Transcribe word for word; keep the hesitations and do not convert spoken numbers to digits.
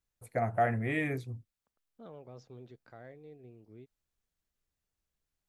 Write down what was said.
fica na carne mesmo. Não, eu gosto muito de carne, linguiça.